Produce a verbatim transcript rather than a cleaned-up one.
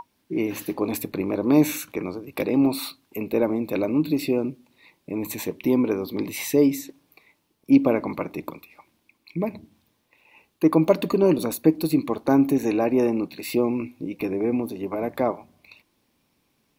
este, con este primer mes que nos dedicaremos enteramente a la nutrición en este septiembre de dos mil dieciséis y para compartir contigo. Bueno, te comparto que uno de los aspectos importantes del área de nutrición y que debemos de llevar a cabo